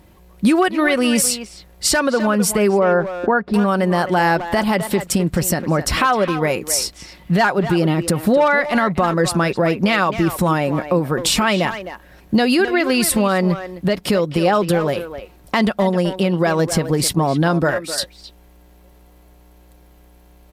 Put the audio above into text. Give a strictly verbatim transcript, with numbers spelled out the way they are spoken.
You wouldn't, you wouldn't release, release some of the, some ones, of the ones they were, were working on in that lab that had fifteen percent mortality rates. That would be an act of war, and our bombers might right now be flying over China. No, you'd no, release one that, that killed the elderly, elderly and only and in relatively, relatively small numbers. numbers.